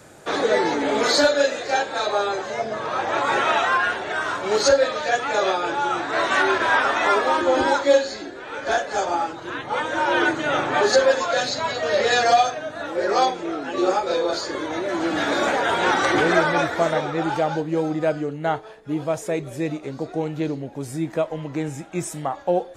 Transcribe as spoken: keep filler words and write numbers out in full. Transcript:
Museveni katta abantu Museveni katta abantu omuntu omugezi katta abantu Museveni just give a hair up wrong and you have a wasi Mfana n'ebigambo by'owulira byonna Riverside Zeri enkoko njeru mu kuziika omugenzi Isma o